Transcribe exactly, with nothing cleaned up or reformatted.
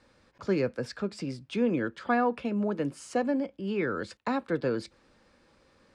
Cleophas Cooksey's junior trial came more than seven years after those